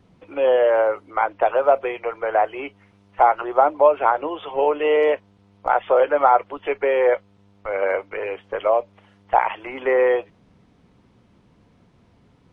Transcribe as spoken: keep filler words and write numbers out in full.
منطقه و بین المللی تقریبا باز هنوز حول مسائل مربوط به به اصطلاح تحلیل